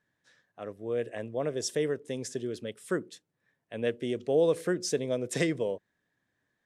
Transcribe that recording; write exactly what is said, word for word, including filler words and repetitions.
out of wood. And one of his favorite things to do is make fruit. And there'd be a bowl of fruit sitting on the table.